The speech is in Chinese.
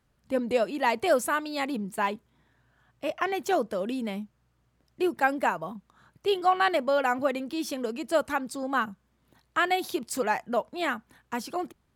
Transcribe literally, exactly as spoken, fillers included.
对毋对？伊内底有啥物啊？你毋知？诶，安尼才有道理呢。你有感觉无？等于讲咱的无人回人机先落去做探子嘛，安尼翕出来录影，也是讲